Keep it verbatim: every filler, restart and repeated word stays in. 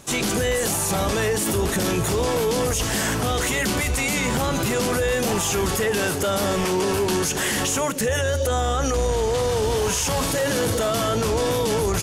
Տիկնես համես դու քնքուշ Ախիր պիտի համբյուրեմ շուրթերը տանուշ Շուրթերը տանուշ Շուրթերը տանուշ